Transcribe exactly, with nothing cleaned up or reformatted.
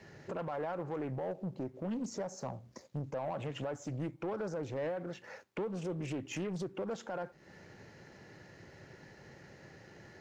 trabalhar o voleibol com o quê? Com iniciação. Então, a gente vai seguir todas as regras, todos os objetivos e todas as características